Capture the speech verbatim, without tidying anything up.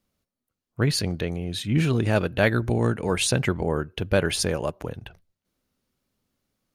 Racing dinghies usually have a daggerboard or centerboard to better sail upwind.